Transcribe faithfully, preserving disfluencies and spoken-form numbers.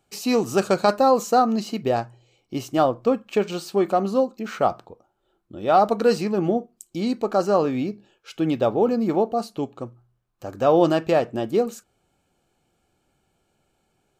сил захохотал сам на себя и снял тотчас же свой камзол и шапку. Но я погрозил ему и показал вид, что недоволен его поступком. Тогда он опять надел